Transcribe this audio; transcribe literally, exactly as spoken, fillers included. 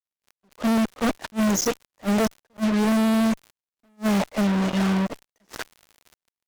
uko niko amezi atandatu muri mwaka wa mirongo itatu